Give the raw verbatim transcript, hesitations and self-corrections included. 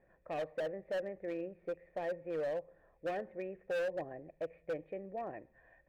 Call seven seven three, six five zero, one three four one, extension one.